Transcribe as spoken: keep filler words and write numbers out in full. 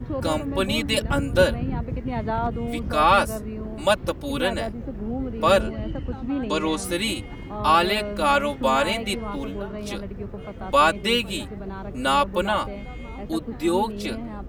company दे अंदर विकास महत्वपूर्ण है, पर बरोसरी आले कारोबारें दी तुलना च बाद्धे गी नापना उद्योग च